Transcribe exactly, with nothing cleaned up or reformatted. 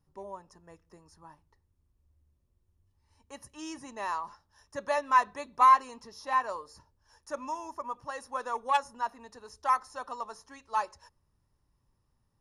born to make things right. It's easy now to bend my big body into shadows, to move from a place where there was nothing into the stark circle of a streetlight.